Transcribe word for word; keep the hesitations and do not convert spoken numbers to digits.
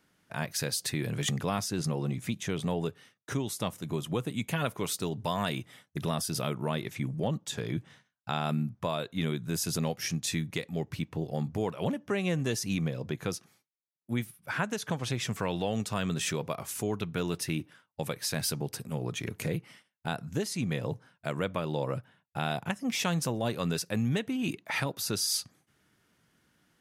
access to Envision glasses and all the new features and all the cool stuff that goes with it. You can, of course, still buy the glasses outright if you want to, um, but you know, this is an option to get more people on board. I want to bring in this email because we've had this conversation for a long time on the show about affordability of accessible technology, okay? Uh, this email, uh, read by Laura, uh, I think shines a light on this and maybe helps us